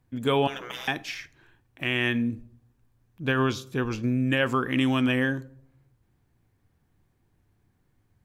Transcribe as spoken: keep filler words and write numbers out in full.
go on a match and there was there was never anyone there,